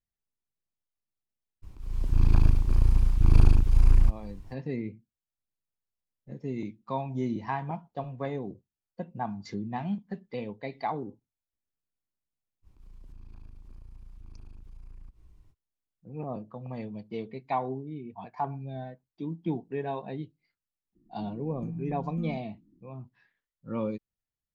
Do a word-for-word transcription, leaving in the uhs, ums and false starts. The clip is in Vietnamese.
Rồi, thế thì thế thì con gì hai mắt trong veo, thích nằm sưởi nắng, thích trèo cây cau? Đúng rồi, con mèo mà trèo cây cau cái gì hỏi thăm ờ, chú chuột đi đâu ấy. Ờ đúng rồi, đi đâu vắng nhà đúng không? Rồi